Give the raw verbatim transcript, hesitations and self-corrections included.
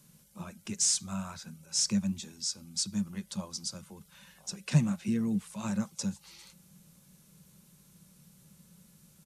like Get Smart and the Scavengers and Suburban Reptiles and so forth. So he came up here all fired up to